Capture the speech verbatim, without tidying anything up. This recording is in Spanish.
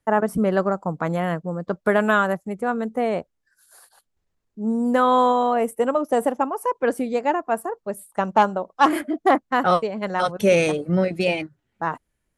para ver si me logro acompañar en algún momento, pero no, definitivamente no, este, no me gustaría ser famosa, pero si llegara a pasar, pues cantando. Oh, Sí, en la ok, música. muy bien. Va.